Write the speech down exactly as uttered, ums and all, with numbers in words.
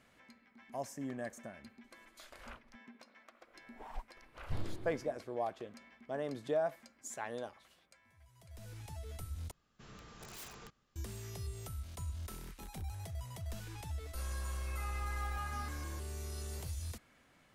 I'll see you next time. Thanks guys for watching. My name's Jeff, signing off.